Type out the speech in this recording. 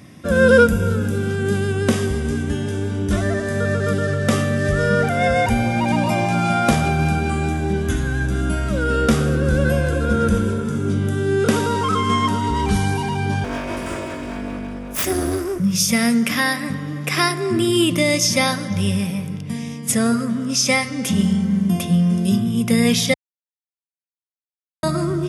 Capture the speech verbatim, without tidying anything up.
总想看看你的笑脸，总想听听你的声音，总